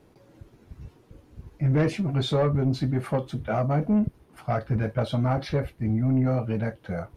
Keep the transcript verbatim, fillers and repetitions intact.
In welchem Ressort würden Sie bevorzugt arbeiten?, fragte der Personalchef den Junior-Redakteur.